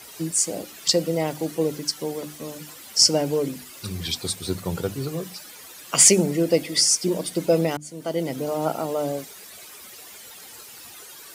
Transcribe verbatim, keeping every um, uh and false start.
víc před nějakou politickou jako svévolí. Můžeš to zkusit konkretizovat? Asi můžu, teď už s tím odstupem, já jsem tady nebyla, ale